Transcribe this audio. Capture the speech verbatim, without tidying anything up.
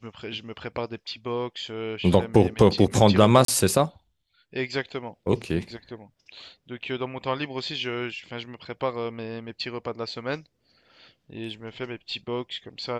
Je me, pré- je me prépare des petits box, euh, je fais Donc mes, pour, mes pour, petits, pour mes prendre petits la masse, repas. c'est ça? Exactement, Ok. exactement. Donc euh, dans mon temps libre aussi, je, je, enfin, je me prépare euh, mes, mes petits repas de la semaine et je me fais mes petits box comme ça